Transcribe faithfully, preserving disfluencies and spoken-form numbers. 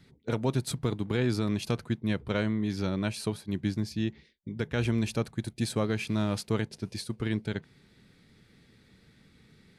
работят супер добре и за нещата, които ние правим и за наши собствени бизнеси. Да кажем, нещата, които ти слагаш на сторитата ти, супер интерактивни.